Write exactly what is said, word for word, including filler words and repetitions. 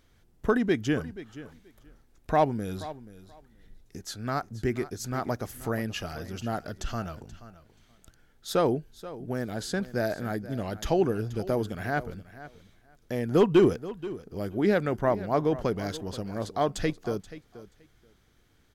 Pretty big gym. Pretty big gym. Problem is, Problem is it's not it's big. Not it's not like a franchise. There's not a ton of them. So when I sent that, and I, you know, I told her that that was going to happen, and they'll do it. They'll do it. Like, we have no problem. I'll go play basketball somewhere else. I'll take the